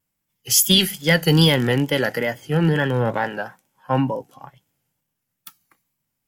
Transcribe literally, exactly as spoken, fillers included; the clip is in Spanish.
Steve ya tenía en mente la creación de una nueva banda, Humble Pie.